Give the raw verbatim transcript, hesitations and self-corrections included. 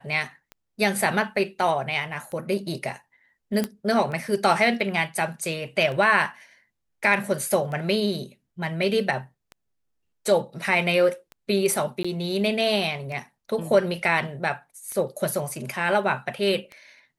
เนี้ยยังสามารถไปต่อในอนาคตได้อีกอะนึกนึกออกไหมคือต่อให้มันเป็นงานจำเจแต่ว่าการขนส่งมันไม่มันไม่ได้แบบจบภายในปีสองปีนี้แน่ๆอย่างเงี้ยทุกคนมีการแบบส่งขนส่งสินค้าระหว่างประเทศ